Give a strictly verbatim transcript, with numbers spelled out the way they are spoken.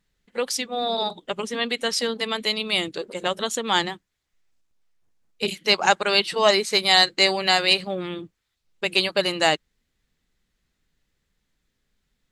Próximo, la próxima invitación de mantenimiento, que es la otra semana, este, aprovecho a diseñar de una vez un pequeño calendario.